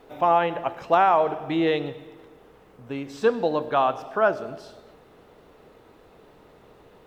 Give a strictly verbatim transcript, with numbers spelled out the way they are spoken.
find a cloud being the symbol of God's presence,